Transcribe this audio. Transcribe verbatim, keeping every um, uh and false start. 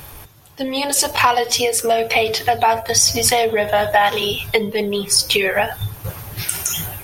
The municipality is located above the Suze River valley in Bernice, Jura.